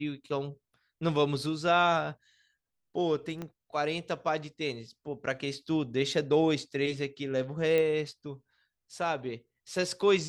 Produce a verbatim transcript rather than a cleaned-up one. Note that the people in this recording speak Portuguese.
então não vamos usar. Pô, tem quarenta par de tênis. Pô, pra que isso tudo? Deixa dois, três aqui, leva o resto, sabe? Essas coisas,